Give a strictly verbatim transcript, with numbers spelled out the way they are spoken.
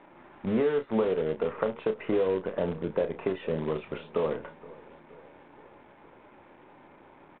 Years later, their friendship healed and the dedication was restored.